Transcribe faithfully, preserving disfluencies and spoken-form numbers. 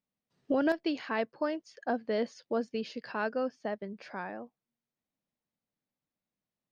One of the high points of this was the Chicago Seven trial.